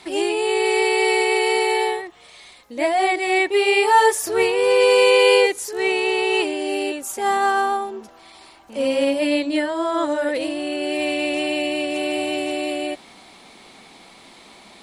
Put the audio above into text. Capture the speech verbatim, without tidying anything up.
Here, let it be a sweet, sweet sound in your ear.